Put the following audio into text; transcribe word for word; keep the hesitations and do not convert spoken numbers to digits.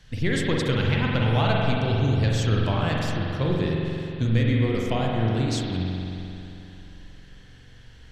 Here's what's going to happen. A lot of people who have survived through COVID, who maybe wrote a five-year lease when